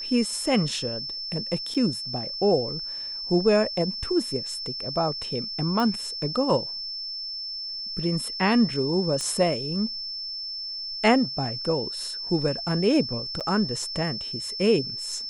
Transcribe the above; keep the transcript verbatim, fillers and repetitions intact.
He is censured and accused by all who were enthusiastic about him a month ago. Prince Andrew was saying, and by those who were unable to understand his aims.